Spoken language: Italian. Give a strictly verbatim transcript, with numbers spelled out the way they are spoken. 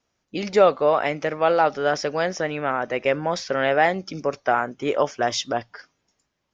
Il gioco è intervallato da sequenze animate che mostrano eventi importanti o flashback.